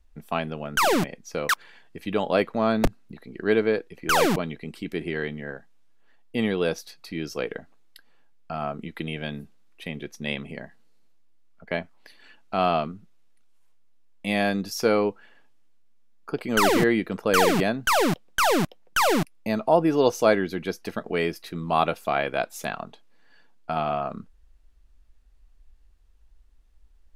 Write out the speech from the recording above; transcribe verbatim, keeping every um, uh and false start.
and find the ones that you made. So if you don't like one, you can get rid of it. If you like one, you can keep it here in your in your list to use later. Um, you can even change its name here. Okay, um, and so clicking over here, you can play it again. And all these little sliders are just different ways to modify that sound. Um,